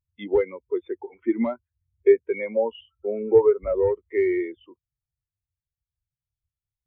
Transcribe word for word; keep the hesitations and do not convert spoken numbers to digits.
y bueno, pues se confirma. Eh, tenemos un gobernador que su